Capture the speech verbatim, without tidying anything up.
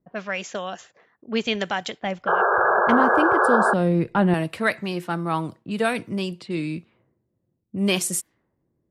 of resource within the budget they've got. And I think it's also, I don't know, correct me if I'm wrong, you don't need to necessarily